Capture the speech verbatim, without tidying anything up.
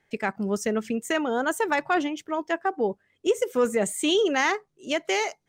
ficar com você no fim de semana, você vai com a gente, pronto, e acabou. E se fosse assim, né, ia ter